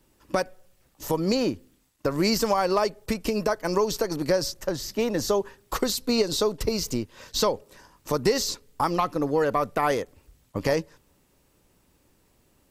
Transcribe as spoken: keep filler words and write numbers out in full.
But for me, the reason why I like Peking duck and roast duck is because the skin is so crispy and so tasty. So for this, I'm not going to worry about diet, okay?